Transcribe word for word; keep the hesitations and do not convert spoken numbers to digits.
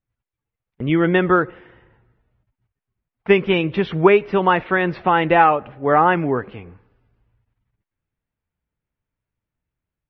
And you remember thinking, just wait till my friends find out where I'm working.